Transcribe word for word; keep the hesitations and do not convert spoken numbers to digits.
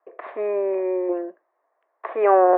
qui, qui ont